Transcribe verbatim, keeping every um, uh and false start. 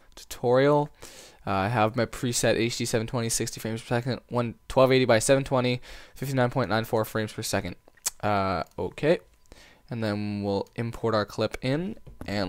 tutorial. Uh, I have my preset H D seven twenty, sixty frames per second, twelve eighty by seven twenty, fifty-nine point nine four frames per second. Uh, okay, and then we'll import our clip in and